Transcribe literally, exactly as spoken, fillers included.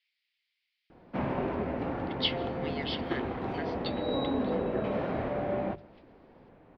Почему моя жена настолько тупа?